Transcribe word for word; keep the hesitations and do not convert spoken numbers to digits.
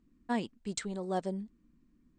night between eleven